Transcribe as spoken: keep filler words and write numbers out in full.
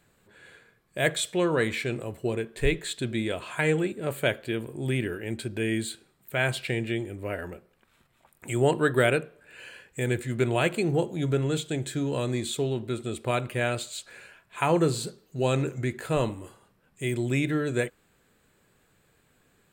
Exploration of what it takes to be a highly effective leader in today's fast-changing environment. You won't regret it. And if you've been liking what you've been listening to on these Soul of Business podcasts, how does one become a leader that